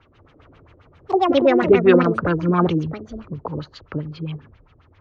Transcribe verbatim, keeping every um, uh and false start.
Ребенок рассмотри, Господи.